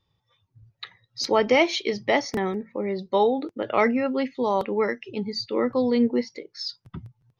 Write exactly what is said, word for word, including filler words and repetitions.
Swadesh is best known for his bold but arguably flawed work in historical linguistics.